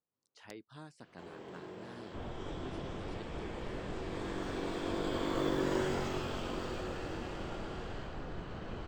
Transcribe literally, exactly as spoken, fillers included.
ใช้ผ้าสักหลาดล้างหน้าไม่ใช่ผ้าเช็ดตัว